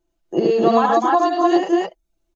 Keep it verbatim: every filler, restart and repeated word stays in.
E, romantik komedi